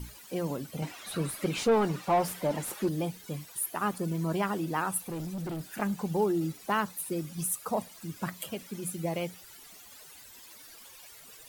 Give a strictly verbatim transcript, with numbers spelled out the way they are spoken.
e oltre, su striscioni, poster, spillette, statue, memoriali, lastre, libri, francobolli, tazze, biscotti, pacchetti di sigarette.